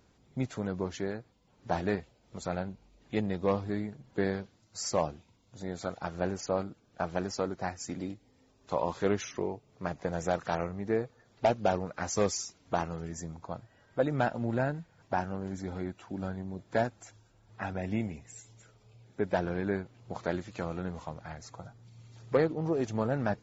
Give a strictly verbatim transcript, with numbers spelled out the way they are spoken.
میتونه باشه؟ بله، مثلا یه نگاهی به سال، مثلا اول سال اول سال تحصیلی تا آخرش رو مد نظر قرار میده، بعد بر اون اساس برنامه ریزی میکنه. ولی معمولاً برنامه ریزی های طولانی مدت عملی نیست به دلایل مختلفی که حالا نمیخوام عرض کنم. باید اون رو اجمالاً مد